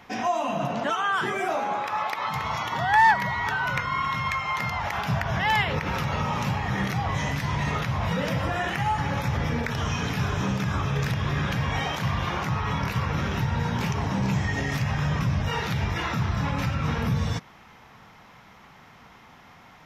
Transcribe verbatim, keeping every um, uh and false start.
Oh, God. Hey.